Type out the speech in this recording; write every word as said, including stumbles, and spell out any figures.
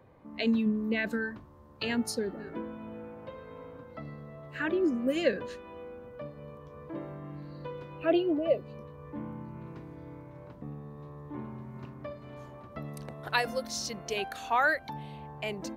and you never answer them? How do you live? How do you live? I've looked to Descartes and